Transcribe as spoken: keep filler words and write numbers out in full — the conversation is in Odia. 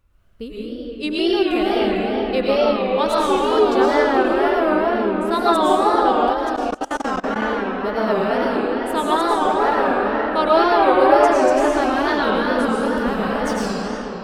ଇମ୍ୟୁନୋଥେରାପି ଏବଂ ଅସ୍ଥି ମଜ୍ଜା ସମସ୍ତ ପ୍ରକାର ବ୍ୟବହାର କରି ସମସ୍ତ ପ୍ରକାର କରୋନା ରୋଗର ଚିକିତ୍ସା ପାଇଁ ସୁବିଧା ରହିଛି।